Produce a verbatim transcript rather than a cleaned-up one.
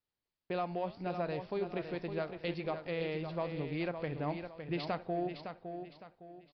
pela morte de Nazaré foi o prefeito Edgar, Edgar, é, Edivaldo Nogueira, perdão, destacou